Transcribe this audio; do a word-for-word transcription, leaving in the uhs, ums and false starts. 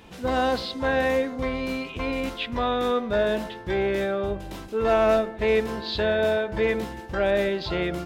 Thus may we each moment feel, love Him, serve Him, praise Him,